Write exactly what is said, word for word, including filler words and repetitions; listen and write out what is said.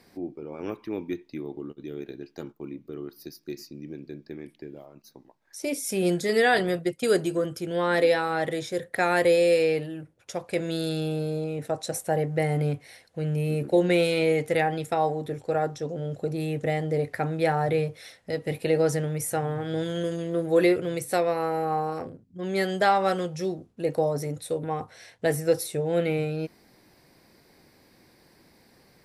recupero. È un ottimo obiettivo quello di avere del tempo libero per se stessi, indipendentemente da, insomma. Sì, sì, in generale il mio obiettivo è di continuare a ricercare il- ciò che mi faccia stare bene. Quindi, Mhm. come tre anni fa ho avuto il coraggio comunque di prendere e cambiare, eh, perché le cose non mi stavano, non, non- non volevo, non mi stava, non mi andavano giù le cose, insomma, la situazione.